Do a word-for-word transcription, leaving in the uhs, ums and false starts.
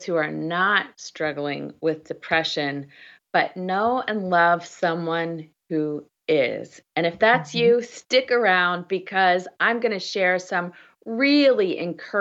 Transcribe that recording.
who are not struggling with depression, but know and love someone who is. And if that's mm-hmm. you, stick around because I'm going to share some really encouraging